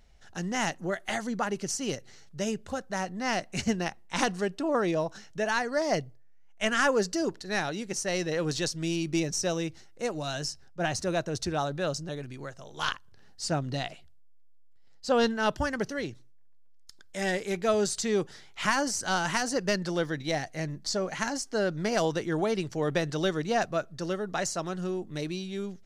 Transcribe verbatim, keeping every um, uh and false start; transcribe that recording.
a net where everybody could see it. They put that net in the advertorial that I read, and I was duped. Now, you could say that it was just me being silly. It was, but I still got those two dollar bills, and they're going to be worth a lot someday. So in uh, point number three, uh, it goes to, has, uh, has it been delivered yet? And so has the mail that you're waiting for been delivered yet, but delivered by someone who maybe you